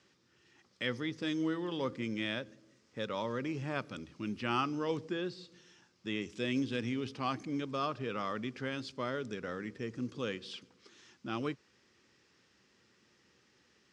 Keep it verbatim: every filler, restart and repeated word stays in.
Everything we were looking at had already happened. When John wrote this, the things that he was talking about had already transpired, they'd already taken place. Now we